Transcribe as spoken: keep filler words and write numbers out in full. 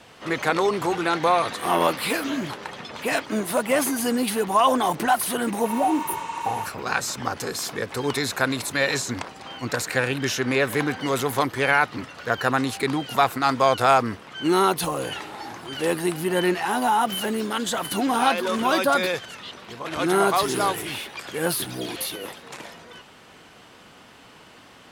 Mit Kanonenkugeln an Bord. Aber Captain, Captain, vergessen Sie nicht, wir brauchen auch Platz für den Provant. Ach was, Mattes. Wer tot ist, kann nichts mehr essen. Und das Karibische Meer wimmelt nur so von Piraten. Da kann man nicht genug Waffen an Bord haben. Na toll. Und wer kriegt wieder den Ärger ab, wenn die Mannschaft Hunger hat Hallo, und meutert? Leute. Wir wollen heute noch rauslaufen. Das Boot hier.